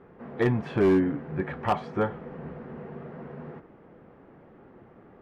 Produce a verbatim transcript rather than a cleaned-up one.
into the capacitor.